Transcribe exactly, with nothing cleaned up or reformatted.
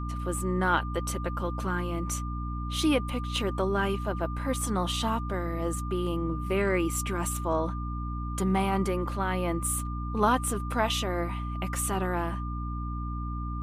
was not the typical client. She had pictured the life of a personal shopper as being very stressful, demanding clients, lots of pressure, et cetera.